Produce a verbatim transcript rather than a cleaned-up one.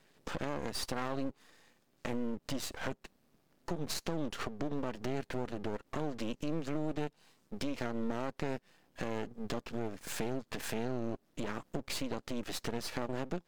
uh, straling. En het is het constant gebombardeerd worden door al die invloeden die gaan maken uh, dat we veel te veel ja, oxidatieve stress gaan hebben.